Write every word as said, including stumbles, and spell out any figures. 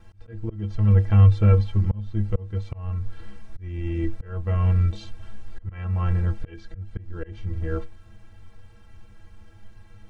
take a look at some of the concepts, but mostly focus on the bare bones command line interface configuration here.